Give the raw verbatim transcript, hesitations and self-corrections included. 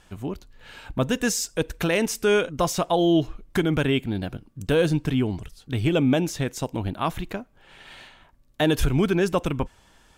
enzovoort. Maar dit is het kleinste dat ze al kunnen berekenen hebben. duizend driehonderd. De hele mensheid zat nog in Afrika. En het vermoeden is dat er... Be-